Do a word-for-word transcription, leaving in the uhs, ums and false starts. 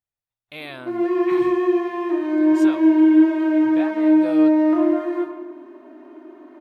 And so, Batman goes...